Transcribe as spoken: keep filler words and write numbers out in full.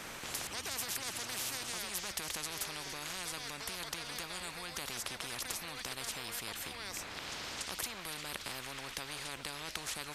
A víz betört az otthonokba, a házakban térdig, de van, ahol derékig ért, mondta egy helyi férfi. A Krimből már elvonult a vihar, de a hatóságok